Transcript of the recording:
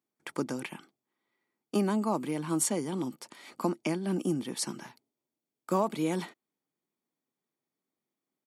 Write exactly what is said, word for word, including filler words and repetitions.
på dörren. Innan Gabriel hann säga något kom Ellen inrusande. Gabriel!